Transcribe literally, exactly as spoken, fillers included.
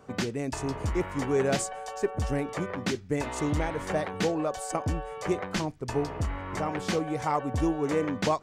to get into. If you with us, sip a drink, you can get bent to. Matter of fact, roll up something, get comfortable. I'ma show you how we do it in Buck